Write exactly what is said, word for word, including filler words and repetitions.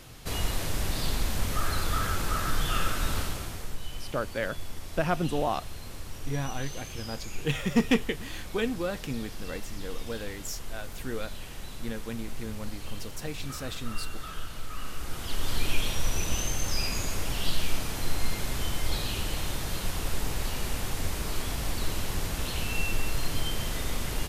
Start there. That happens a lot. Yeah, I, I can imagine. When working with narrators, you know, whether it's uh, through a, you know, when you're doing one of these consultation sessions.